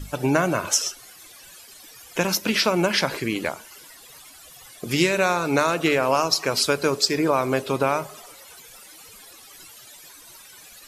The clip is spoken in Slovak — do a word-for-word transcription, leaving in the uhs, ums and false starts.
na nás. Teraz prišla naša chvíľa. Viera, nádej a láska svätého Cyrila a Metoda